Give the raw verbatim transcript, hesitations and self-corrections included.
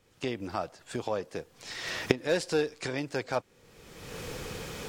gegeben hat für heute. In erster Korinther Kapitel